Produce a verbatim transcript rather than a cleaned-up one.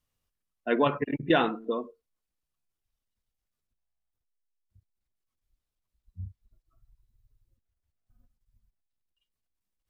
Hai qualche rimpianto?